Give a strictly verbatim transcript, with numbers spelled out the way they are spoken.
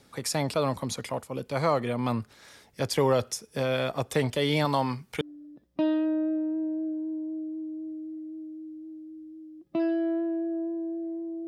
Häcksängkläder de kommer såklart vara lite högre, men jag tror att, eh, att tänka igenom...